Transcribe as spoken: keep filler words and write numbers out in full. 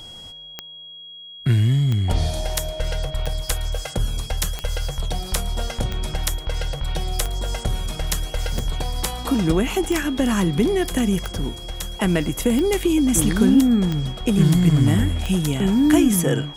Mmm. كل واحد يعبر على البنة بطريقته، أما اللي تفهمنا فيه الناس الكل اللي البنة هي قيصر.